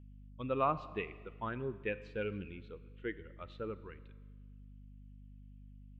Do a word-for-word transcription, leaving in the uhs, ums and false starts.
On the last day, the final death ceremonies of the trigger are celebrated.